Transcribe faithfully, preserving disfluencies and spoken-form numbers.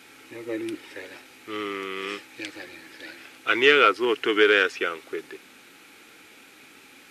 yagali nsala mm yagali nsala aniyaga zo tobera yasyankwede